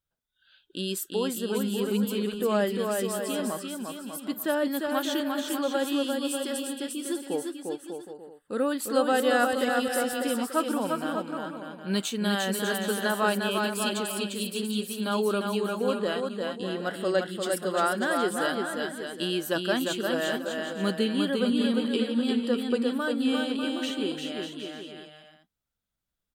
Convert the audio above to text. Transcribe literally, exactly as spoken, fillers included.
и использование в интеллектуальных системах специальных машинных словарей естественных языков. Роль словаря в таких системах огромна, начиная с распознавания лексических единиц на уровне ввода и морфологического анализа и заканчивая моделированием элементов понимания и мышления.